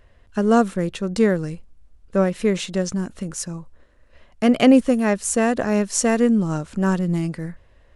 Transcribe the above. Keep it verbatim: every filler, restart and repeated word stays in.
I love Rachel dearly, though I fear she does not think so. And anything I have said, I have said in love, not in anger.